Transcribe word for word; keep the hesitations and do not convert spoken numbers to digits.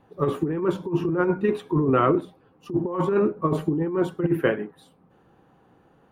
Els fonemes consonàntics coronals s'oposen als fonemes perifèrics.